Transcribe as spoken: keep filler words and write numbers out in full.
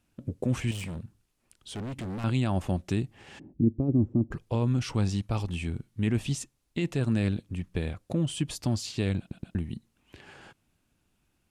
ou confusion. Celui que Marie a enfanté n'est pas un simple homme choisi par Dieu, mais le Fils éternel du Père, consubstantiel à lui.